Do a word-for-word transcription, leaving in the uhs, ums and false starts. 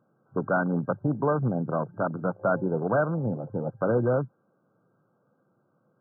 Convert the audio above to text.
tocant impassibles mentre els caps d'estat i de govern i les seves parelles